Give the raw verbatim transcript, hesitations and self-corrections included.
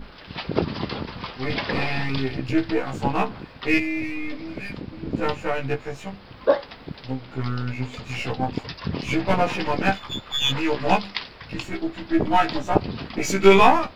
Oui, euh, J P à son âme. Et ça va faire une dépression. Donc euh, je me suis dit je rentre. Je vais pas lâcher ma mère, j'ai mis au monde, qui s'est occupé de moi et tout ça. Et c'est de là